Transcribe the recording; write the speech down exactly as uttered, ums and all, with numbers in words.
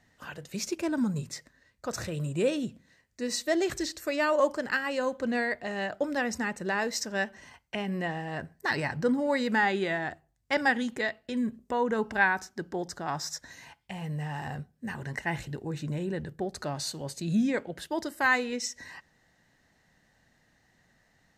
Oh, dat wist ik helemaal niet. Ik had geen idee. Dus wellicht is het voor jou ook een eye-opener uh, om daar eens naar te luisteren. En uh, nou ja, dan hoor je mij uh, en Marieke in Podopraat, de podcast. En uh, nou, dan krijg je de originele, de podcast zoals die hier op Spotify is.